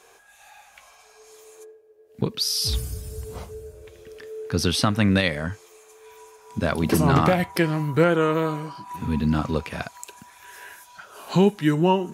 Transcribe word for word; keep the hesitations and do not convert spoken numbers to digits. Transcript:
Whoops. Because there's something there that we did not. I'm back and I'm better. We did not look at. Hope you won't